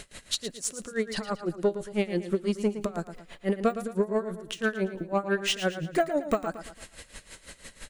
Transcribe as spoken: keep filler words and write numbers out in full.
Stiff, slippery top with both hands, releasing Buck, and above the roar of the churning water shouted, "Go, Buck!"